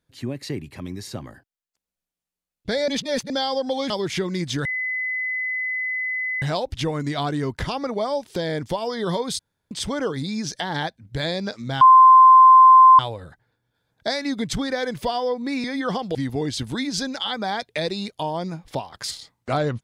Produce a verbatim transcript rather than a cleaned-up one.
Q X eighty coming this summer. Maller Show needs your help. Join the audio commonwealth and follow your host on Twitter. He's at Ben Maller. And you can tweet at and follow me, your humble voice of reason. I'm at Eddie on Fox. I have